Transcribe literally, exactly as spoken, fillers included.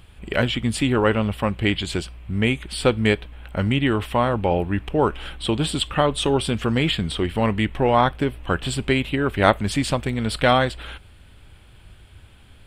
as you can see here right on the front page, it says make submit a Meteor Fireball report. So this is crowdsourced information. So if you want to be proactive, participate here. If you happen to see something in the skies,